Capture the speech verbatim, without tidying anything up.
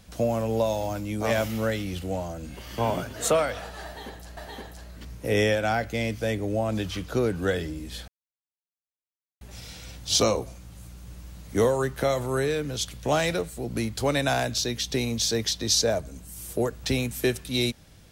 Point of law, and you oh. haven't raised one. All right. Sorry. Ed, I can't think of one that you could raise. So, your recovery, Mister Plaintiff, will be twenty-nine sixteen sixty-seven, fourteen fifty-eight.